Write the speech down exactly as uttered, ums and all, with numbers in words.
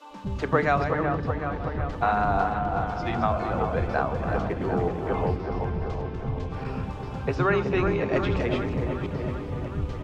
To break out, break out, break out, break out. Uh, zoom out a little bit now and get your, your whole. Is there anything in education